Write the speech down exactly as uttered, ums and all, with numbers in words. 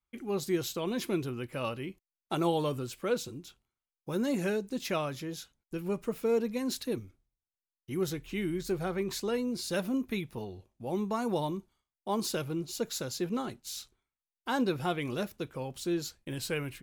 Great was the astonishment of the Cadi, and all others present, when they heard the charges that were preferred against him. He was accused of having slain seven people, one by one, on seven successive nights, and of having left the corpses in a cemetery